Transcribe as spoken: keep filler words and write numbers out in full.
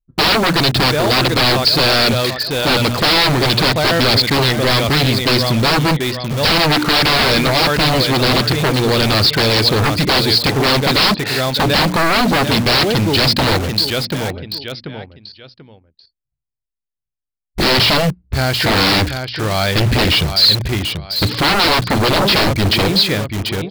We're going to talk a lot about uh, uh, McLaren. We're going to talk about the Australian Grand Prix. He's based in Melbourne. Daniel Ricciardo and all things related to Formula One in Australia. So I hope you guys will stick around for that. So don't go around. We'll be back in just a moment. Just a moment. Just a moment. Just a moment. Passion, passion, drive, drive, and patience. And patience. The Formula One Championship, championship,